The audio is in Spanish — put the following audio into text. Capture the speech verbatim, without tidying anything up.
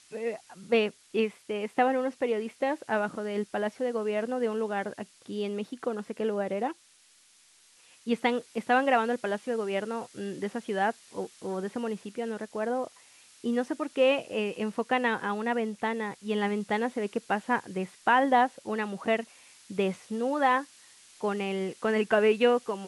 Eh, ve, este, estaban unos periodistas abajo del Palacio de Gobierno de un lugar aquí en México, no sé qué lugar era, y están, estaban grabando el Palacio de Gobierno mm, de esa ciudad o, o de ese municipio, no recuerdo, y no sé por qué eh, enfocan a, a una ventana y en la ventana se ve que pasa de espaldas una mujer desnuda con el, con el cabello como